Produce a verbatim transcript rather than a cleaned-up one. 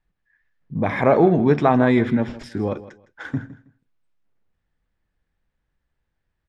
بحرقه وبيطلع ني في نفس الوقت.